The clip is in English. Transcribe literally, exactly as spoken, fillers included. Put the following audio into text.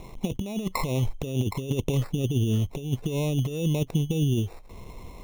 At Metal Cost, the greater portion of the year, things go on very much as they used.